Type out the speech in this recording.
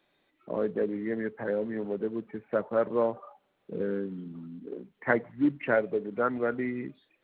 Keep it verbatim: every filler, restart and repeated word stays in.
آقای دبیری هم یه پیامی اومده بود که سفر را تکذیب کرده بودن ولی